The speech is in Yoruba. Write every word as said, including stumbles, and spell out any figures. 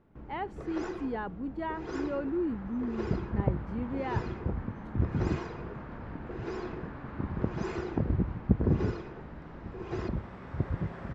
F C T Abuja ní olú ìlú Nàìjíríà.